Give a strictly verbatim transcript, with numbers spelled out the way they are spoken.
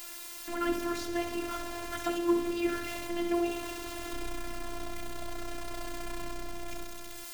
When I first met you, I thought you were weird and annoying.